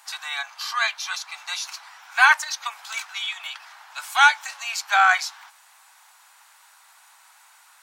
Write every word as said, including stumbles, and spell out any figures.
today on treacherous conditions. That is completely unique. The fact that these guys